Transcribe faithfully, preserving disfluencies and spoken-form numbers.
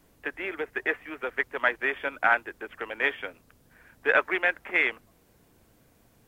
to deal with the issues of victimization and discrimination. The agreement came